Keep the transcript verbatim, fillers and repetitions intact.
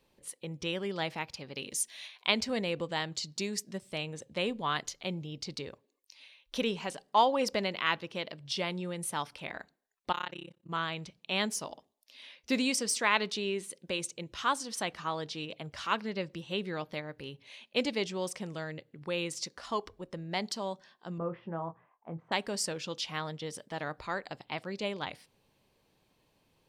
in daily life activities and to enable them to do the things they want and need to do. Kitty has always been an advocate of genuine self-care, body, mind, and soul. Through the use of strategies based in positive psychology and cognitive behavioral therapy, individuals can learn ways to cope with the mental, emotional, and psychosocial challenges that are a part of everyday life.